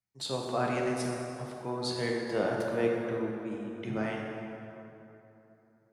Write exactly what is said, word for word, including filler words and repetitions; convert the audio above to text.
So of Aryanism, of course, held the earthquake to be divine.